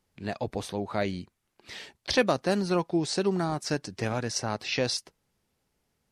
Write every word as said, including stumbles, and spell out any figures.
neoposlouchají. Třeba ten z roku sedmnáct set devadesát šest.